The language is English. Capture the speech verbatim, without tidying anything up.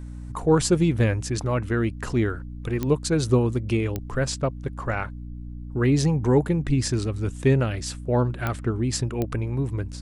The course of events is not very clear, but it looks as though the gale pressed up the crack, raising broken pieces of the thin ice formed after recent opening movements.